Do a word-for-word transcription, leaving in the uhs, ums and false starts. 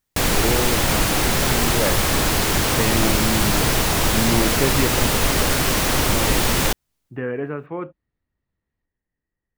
No sé si de pronto de ver esas fotos